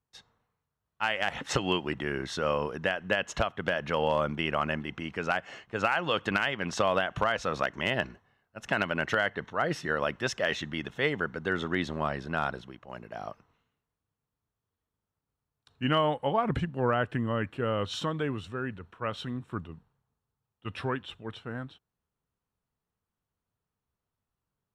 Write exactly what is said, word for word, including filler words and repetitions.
I absolutely do. So that that's tough to bet Joel Embiid on M V P because I because I looked and I even saw that price. I was like, man, that's kind of an attractive price here. Like this guy should be the favorite, but there's a reason why he's not, as we pointed out. You know, a lot of people are acting like uh, Sunday was very depressing for the Detroit sports fans.